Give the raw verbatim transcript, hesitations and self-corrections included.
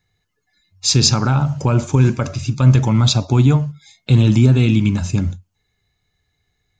Se sabrá cuál fue el participante con más apoyo en el día de eliminación.